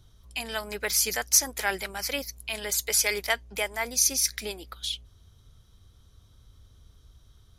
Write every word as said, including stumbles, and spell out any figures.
en la Universidad Central de Madrid, en la especialidad de Análisis Clínicos.